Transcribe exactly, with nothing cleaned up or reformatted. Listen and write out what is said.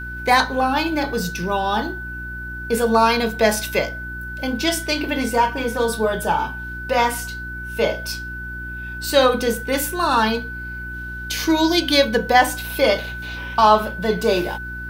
that line that was drawn is a line of best fit. And just think of it exactly as those words are, best fit. So does this line truly give the best fit of the data?